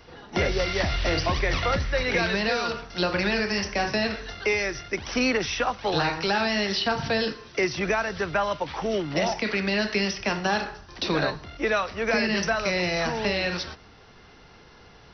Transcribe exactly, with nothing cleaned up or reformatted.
Yeah, yeah, yeah. Es okay, first thing you gotta primero, do lo primero que tienes que hacer is the key to shuffle. La clave del shuffle is you gotta develop a cool walk. Es que primero tienes que andar chulo. You know, you gotta tienes develop que a cool hacer